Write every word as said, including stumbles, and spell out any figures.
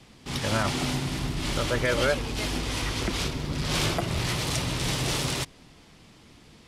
Genau. Dat ik even.